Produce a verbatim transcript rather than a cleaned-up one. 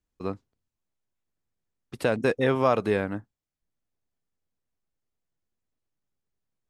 Bir tane de ev vardı yani.